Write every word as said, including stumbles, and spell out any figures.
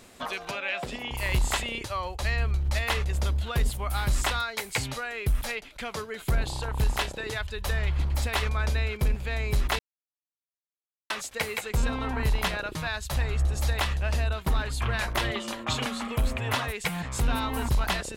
But as P A C O M A is the place where I sign and spray, pay, cover, refresh surfaces day after day. Tell you my name in vain. Stays accelerating at a fast pace to stay ahead of life's rat race. Shoes loosely laced, style is my essence.